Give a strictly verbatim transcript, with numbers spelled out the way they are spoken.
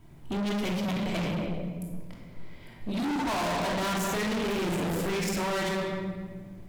Invitation to pay. U-Haul announced thirty days of free storage